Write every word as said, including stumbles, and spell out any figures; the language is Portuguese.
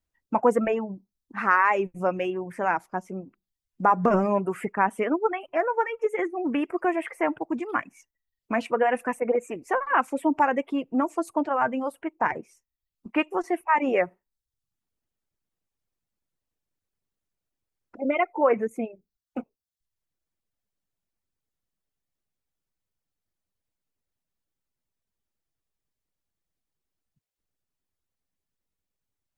uma coisa meio raiva, meio, sei lá, ficar assim, babando, ficar assim. Eu não vou nem, eu não vou nem dizer zumbi, porque eu já acho que isso é um pouco demais. Mas, tipo, a galera ficasse agressiva. Sei lá, fosse uma parada que não fosse controlada em hospitais. O que que você faria? Primeira coisa, assim.